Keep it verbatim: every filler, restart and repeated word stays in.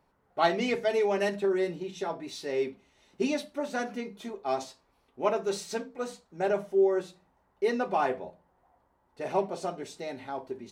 By me, if anyone enter in, he shall be saved. He is presenting to us one of the simplest metaphors in the Bible to help us understand how to be